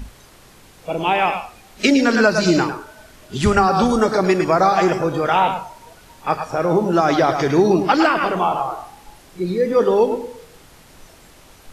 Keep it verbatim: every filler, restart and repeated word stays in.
फरमाया इन्नल्लज़ीना युनादूनका मिन वराइल हुजुरात अक्सरुहुम ला याकिलून। अल्लाह फरमा रहा है कि ये जो लोग